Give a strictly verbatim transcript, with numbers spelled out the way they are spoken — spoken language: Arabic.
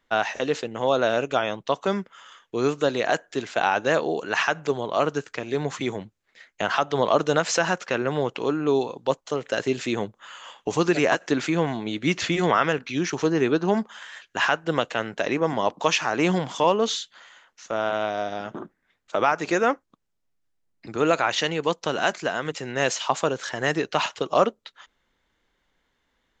حلف ان هو لا يرجع ينتقم، ويفضل يقتل في اعدائه لحد ما الارض تكلمه فيهم. يعني لحد ما الارض نفسها تكلمه وتقول له بطل تقتيل فيهم. وفضل يقتل فيهم، يبيد فيهم، عمل جيوش وفضل يبيدهم لحد ما كان تقريبا ما ابقاش عليهم خالص. ف فبعد كده بيقول لك عشان يبطل قتل، قامت الناس حفرت خنادق تحت الارض